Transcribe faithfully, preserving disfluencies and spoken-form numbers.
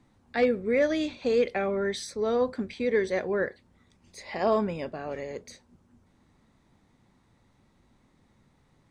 I really hate our slow computers at work. Tell me about it.